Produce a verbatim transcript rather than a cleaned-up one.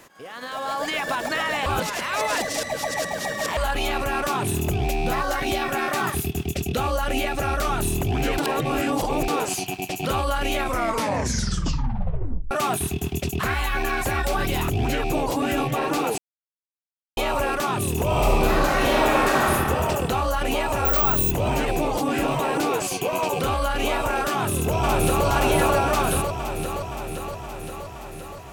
Я на волне, погнали! Доллар, евро, рост! Доллар, евро, рост! Доллар, евро, рост! Мне планую хумус! Доллар, евро, рост! Рост! А я на заводе! Мне похую мороз! Евро, рост! Доллар, евро, рост! Доллар, евро, рост! Мне похую мороз! Доллар, евро, рост! Доллар, евро, рост!